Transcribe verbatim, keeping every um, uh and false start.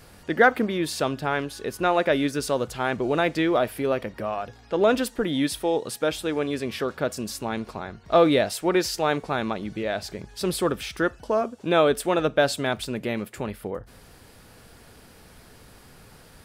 The grab can be used sometimes. It's not like I use this all the time, but when I do, I feel like a god. The lunge is pretty useful, especially when using shortcuts in Slime Climb. Oh yes, what is Slime Climb, might you be asking? Some sort of strip club? No, it's one of the best maps in the game of twenty-four.